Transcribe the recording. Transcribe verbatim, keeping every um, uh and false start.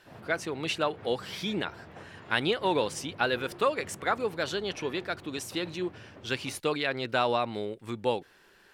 Demokracją myślał o Chinach, a nie o Rosji, ale we wtorek sprawił wrażenie człowieka, który stwierdził, że historia nie dała mu wyboru.